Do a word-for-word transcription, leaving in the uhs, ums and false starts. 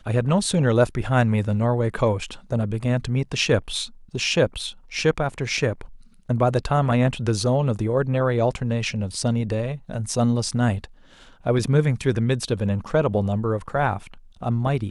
I had no sooner left behind me the Norway coast than I began to meet the ships, the ships, ship after ship, and by the time I entered the zone of the ordinary alternation of sunny day and sunless night, I was moving through the midst of an incredible number of craft, a mighty,